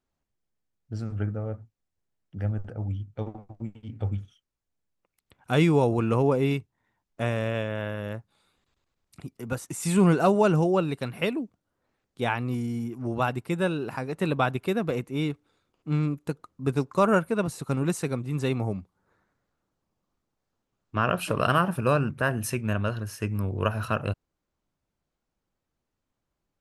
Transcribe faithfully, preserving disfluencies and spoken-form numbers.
بريزون بريك دوت جامد قوي قوي قوي. ايوه، واللي هو ايه، آه بس السيزون الاول هو اللي كان حلو يعني، وبعد كده الحاجات اللي بعد كده بقت ايه، مم، تك- بتتكرر كده، بس كانوا لسه جامدين زي ما هم. ما اعرفش والله، انا اعرف اللي هو بتاع السجن لما دخل السجن وراح يخرج